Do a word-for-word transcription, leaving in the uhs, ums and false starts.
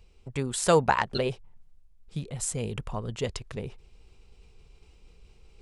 do so badly," he essayed apologetically.